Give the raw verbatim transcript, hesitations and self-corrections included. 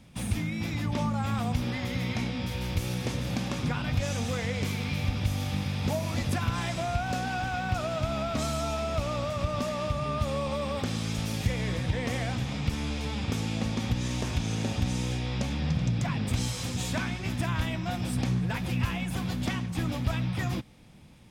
See what I mean? Gotta get away. Holy diver. Yeah. Got shiny diamonds like the eyes of the captain of Rankin.